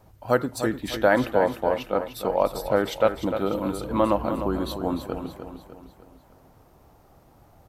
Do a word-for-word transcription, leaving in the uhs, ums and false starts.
Heute zählt die Steintor-Vorstadt zur Ortsteil Stadtmitte und ist immer noch ein ruhiges Wohnviertel.